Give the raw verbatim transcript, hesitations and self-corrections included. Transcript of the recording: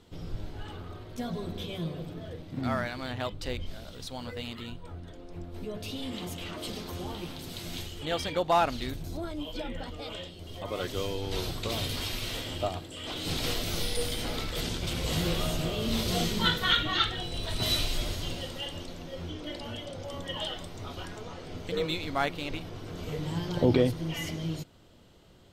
Double kill. All right, I'm gonna help take uh, this one with Andy. Your team has captured a quarry. Nielsen, go bottom, dude. One jump ahead. How about I go across? Stop. Can you mute your mic, Andy? Okay.